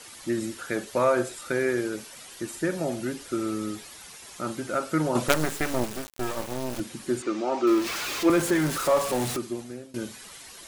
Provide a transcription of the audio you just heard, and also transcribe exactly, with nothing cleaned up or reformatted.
j'hésiterai pas et ce serait, et c'est mon but, euh, un but un peu lointain, mais c'est mon but euh, avant de quitter ce monde, euh, pour laisser une trace dans ce domaine